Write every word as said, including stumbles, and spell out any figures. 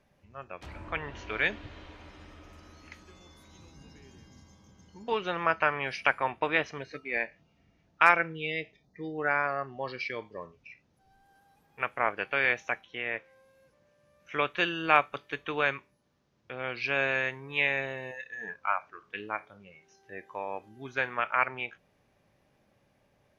No dobra, koniec tury. Buzyn ma tam już taką, powiedzmy sobie, armię, która może się obronić. Naprawdę, to jest takie flotylla pod tytułem, że nie... A, flotylla to nie jest, tylko Buzyn ma armię,